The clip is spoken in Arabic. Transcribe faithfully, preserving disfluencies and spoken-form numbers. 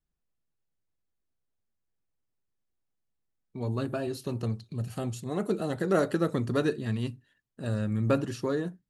والله بقى يا اسطى، انت مت- ما تفهمش ان انا كنت انا كده كده كنت بادئ يعني ايه، آه، من بدري شويه.